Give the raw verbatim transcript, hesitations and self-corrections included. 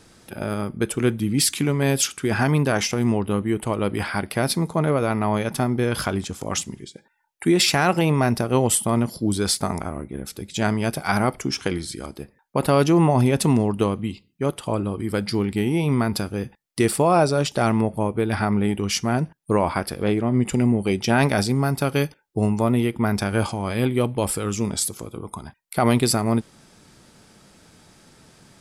به طول دویست کیلومتر توی همین دشت‌های مردابی و طالابی حرکت میکنه و در نهایت هم به خلیج فارس میریزه. توی شرق این منطقه استان خوزستان قرار گرفته که جمعیت عرب توش خیلی زیاده. با توجه به ماهیت مردابی یا طالابی و جلگه‌ای این منطقه، دفاع ازش در مقابل حمله دشمن راحته و ایران میتونه موقع جنگ از این منطقه به عنوان یک منطقه حائل یا بافر زون استفاده بکنه. کما اینکه زمان